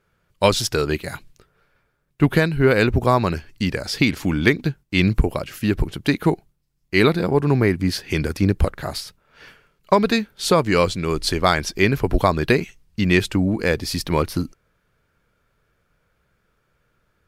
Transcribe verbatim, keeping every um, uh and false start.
også stadigvæk er. Du kan høre alle programmerne i deres helt fulde længde inde på radio fire punktum d k, eller der, hvor du normalvis henter dine podcasts. Og med det, så er vi også nået til vejens ende for programmet i dag. I næste uge er det sidste måltid.